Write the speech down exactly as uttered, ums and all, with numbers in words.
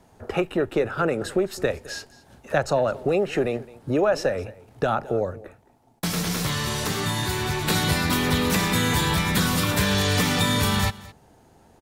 Take Your Kid Hunting sweepstakes. That's all at wing shooting U S A dot org.